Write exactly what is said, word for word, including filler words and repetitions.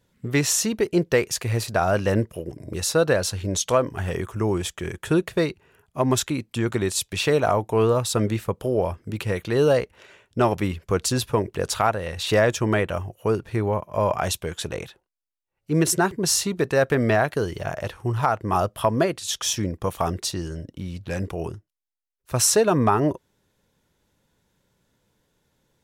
Hvis Sibbe en dag skal have sit eget landbrug, ja, så er det altså hendes drøm at have økologisk kødkvæg og måske dyrke lidt specialafgrøder, som vi forbrugere vi kan have glæde af, når vi på et tidspunkt bliver træt af cherrytomater, rødpeber og icebergsalat. I min snak med Sibbe, der bemærkede jeg, at hun har et meget pragmatisk syn på fremtiden i landbruget. For selvom mange